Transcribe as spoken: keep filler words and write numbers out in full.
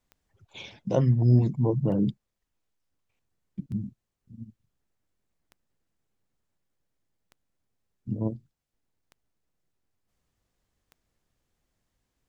Dá muito vontade. Nossa,